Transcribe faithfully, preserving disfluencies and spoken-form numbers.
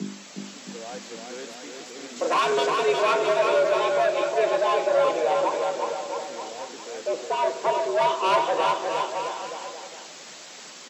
प्रधानमंत्री आठ हजार